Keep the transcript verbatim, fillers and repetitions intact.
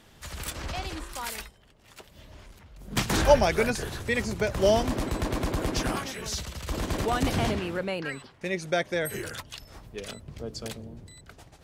Enemy spotted. Oh my goodness. Phoenix is bit long. One enemy remaining. Phoenix is back there. Here. Yeah, right side of one.